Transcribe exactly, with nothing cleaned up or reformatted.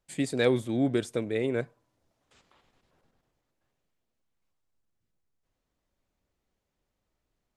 Difícil, né? Os Ubers também, né?